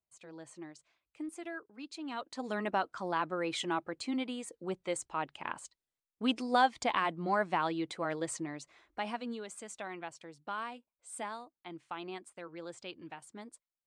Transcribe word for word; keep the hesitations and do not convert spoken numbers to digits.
Listeners, consider reaching out to learn about collaboration opportunities with this podcast. We'd love to add more value to our listeners by having you assist our investors buy, sell, and finance their real estate investments